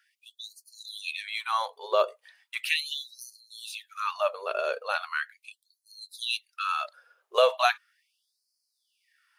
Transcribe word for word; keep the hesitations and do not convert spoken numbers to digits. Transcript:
If you don't love, you can't use easier without loving uh, Latin American people. You can't uh, love black